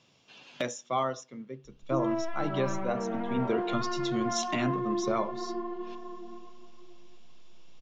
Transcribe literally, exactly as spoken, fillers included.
As far as convicted felons, I guess that's between their constituents and themselves.